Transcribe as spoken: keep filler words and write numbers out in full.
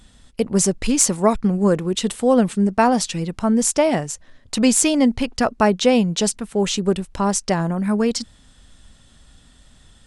It was a piece of rotten wood which had fallen from the balustrade upon the stairs, to be seen and picked up by Jane just before she would have passed down on her way to